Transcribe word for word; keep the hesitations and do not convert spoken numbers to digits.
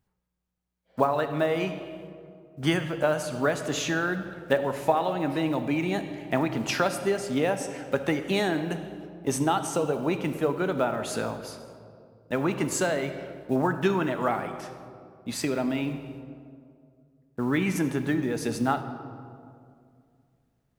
While it may give us rest assured that we're following and being obedient, and we can trust this, yes, but the end is not so that we can feel good about ourselves. That we can say, well, we're doing it right. You see what I mean? The reason to do this is not